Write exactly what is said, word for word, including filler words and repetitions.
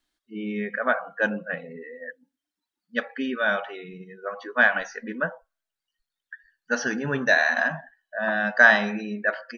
thì các bạn cần phải nhập key vào thì dòng chữ vàng này sẽ biến mất. Giả sử như mình đã à, cài đặt cái